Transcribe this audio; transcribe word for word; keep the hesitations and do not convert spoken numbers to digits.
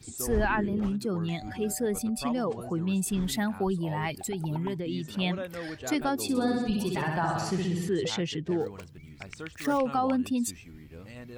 自二零零九年黑色星期六毁灭性山火以来最炎热的一天，最高气温预计达到四十四摄氏度。受高温天气